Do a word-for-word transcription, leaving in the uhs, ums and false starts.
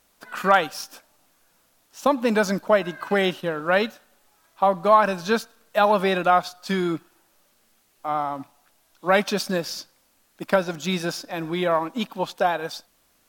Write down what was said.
Christ. Something doesn't quite equate here, right? How God has just elevated us to um, righteousness because of Jesus, and we are on equal status